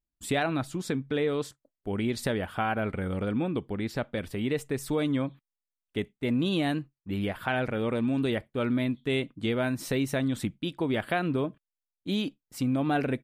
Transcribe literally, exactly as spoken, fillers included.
renunciaron a sus empleos por irse a viajar alrededor del mundo, por irse a perseguir este sueño que tenían de viajar alrededor del mundo, y actualmente llevan seis años y pico viajando. Y si no mal recuerdo,